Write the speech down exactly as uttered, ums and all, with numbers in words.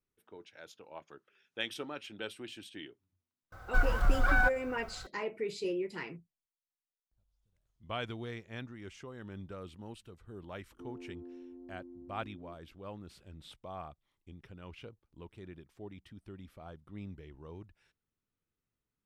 Coach has to offer. Thanks so much and best wishes to you. Okay, thank you very much. I appreciate your time. By the way, Andrea Scheuerman does most of her life coaching at Bodywise Wellness and Spa in Kenosha, located at forty-two thirty-five Green Bay Road.